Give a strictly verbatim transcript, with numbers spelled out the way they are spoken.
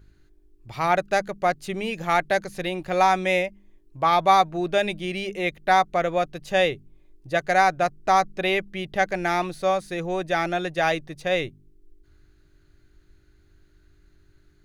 भारतक पच्छिमी घाटक श्रृङ्खलामे बाबा बुदन गिरि एकटा पर्वत छै जकरा दत्तात्रेय पीठक नामसँ सेहो जानल जाइत छै।